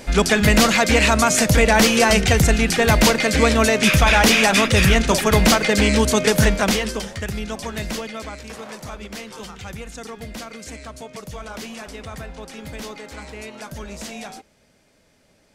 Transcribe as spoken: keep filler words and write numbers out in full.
Lo que el menor Javier jamás esperaría es que al salir de la puerta el dueño le dispararía. No te miento, fueron un par de minutos de enfrentamiento. Terminó con el dueño abatido en el pavimento. Javier se robó un carro y se escapó por toda la vía. Llevaba el botín pero detrás de él la policía.